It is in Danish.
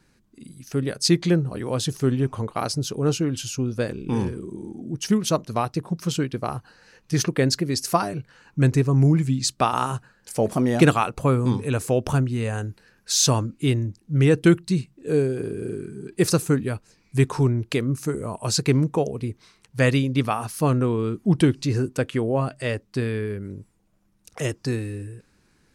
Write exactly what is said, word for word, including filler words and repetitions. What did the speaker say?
ifølge artiklen, og jo også ifølge kongressens undersøgelsesudvalg, mm. øh, utvivlsomt det var, det kupforsøg det var, det slog ganske vist fejl, men det var muligvis bare forpremiere. generalprøven mm. eller forpremieren, som en mere dygtig øh, efterfølger vil kunne gennemføre, og så gennemgår de, hvad det egentlig var for noget udygtighed, der gjorde, at, øh, at, øh,